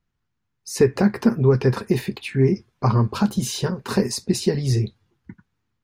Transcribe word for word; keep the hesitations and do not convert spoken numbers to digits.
Cet acte doit être effectué par un praticien très spécialisé.